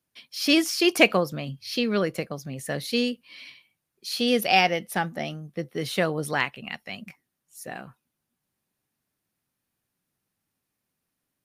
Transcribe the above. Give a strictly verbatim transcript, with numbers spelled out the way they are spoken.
She's she tickles me. She really tickles me. So she she has added something that the show was lacking, I think. So